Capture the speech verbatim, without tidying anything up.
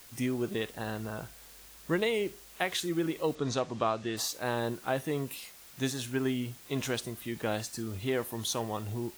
deal with it. And uh, Renee actually really opens up about this, and I think this is really interesting for you guys to hear from someone who